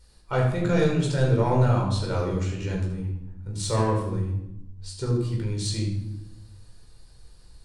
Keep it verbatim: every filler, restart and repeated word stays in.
I think I understand it all now, said Alyosha gently and sorrowfully, still keeping his seat.